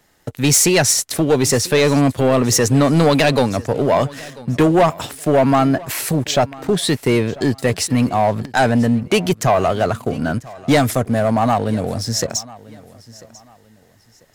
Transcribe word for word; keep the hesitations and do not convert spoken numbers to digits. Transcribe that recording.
att vi ses två, vi ses fyra gånger på år, eller vi ses no- några gånger på år, då får man fortsatt positiv utväxling av även den digitala relationen jämfört med om man aldrig någonsin ses.